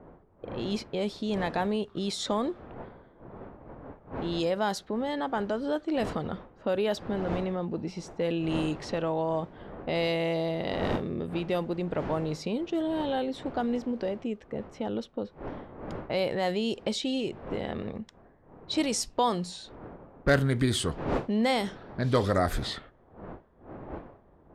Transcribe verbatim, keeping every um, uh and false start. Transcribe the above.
έχει να κάνει ίσον, η Εύα, ας πούμε, να απαντά του τα τηλέφωνα. Θωρεί, ας πούμε, το μήνυμα που της στέλνει, ξέρω εγώ, ε, βίντεο από την προπόνηση και λέει σου καμνείς μου το edit, έτσι, άλλος πώς. Ε, δηλαδή, έχει, ε, έχει response. Παίρνει πίσω. Ναι. Εν το γράφεις.